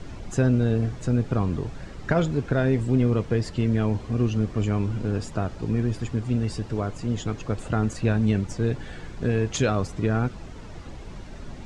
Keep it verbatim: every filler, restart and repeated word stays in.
ceny, ceny prądu. Każdy kraj w Unii Europejskiej miał różny poziom startu. My jesteśmy w innej sytuacji niż na przykład Francja, Niemcy czy Austria.